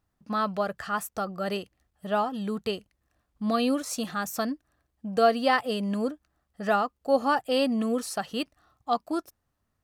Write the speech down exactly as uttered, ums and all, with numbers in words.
मा बर्खास्त गरे र लुटे, मयुर सिंहासन, दरिया ए नुर र कोह ए नुरसहित अकुत